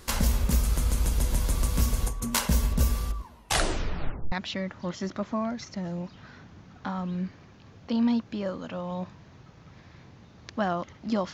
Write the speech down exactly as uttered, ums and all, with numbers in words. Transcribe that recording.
Captured horses before, so um, they might be a little, well, you'll